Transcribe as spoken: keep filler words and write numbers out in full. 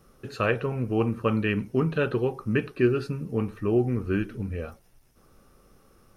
Zeitungen wurden von dem Unterdruck mitgerissen und flogen wild umher.